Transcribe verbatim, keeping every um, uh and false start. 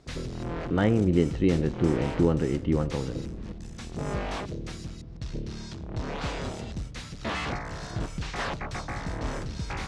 nine million three hundred two and two hundred eighty-one thousand.